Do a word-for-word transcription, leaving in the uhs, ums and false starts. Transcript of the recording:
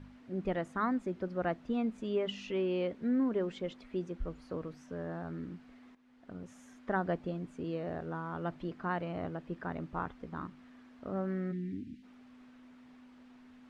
interesant, să-i tot vor atenție și nu reușește fizic profesorul să, să tragă atenție la, la, fiecare, la fiecare în parte, da. Um,